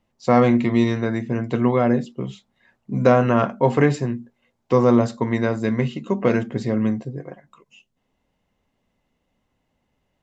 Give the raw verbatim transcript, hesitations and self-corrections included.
saben que vienen de diferentes lugares, pues dan a, ofrecen todas las comidas de México, pero especialmente de Veracruz.